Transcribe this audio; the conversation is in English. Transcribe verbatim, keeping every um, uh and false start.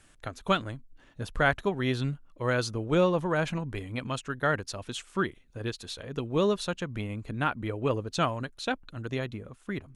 Consequently, as practical reason, or as the will of a rational being, it must regard itself as free. That is to say, the will of such a being cannot be a will of its own except under the idea of freedom.